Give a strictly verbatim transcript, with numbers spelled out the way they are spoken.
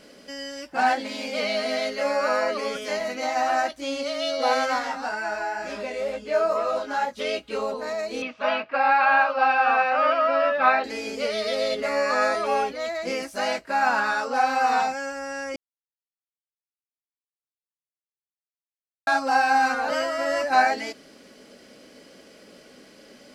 Алілюлі святіла, і гребеночек і сикала, алілюлі і сикала.